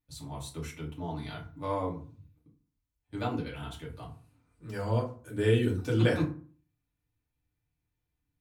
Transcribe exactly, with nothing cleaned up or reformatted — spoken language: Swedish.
som har störst utmaningar. Vad, hur vänder vi den här skutan? Ja, det är ju inte lätt.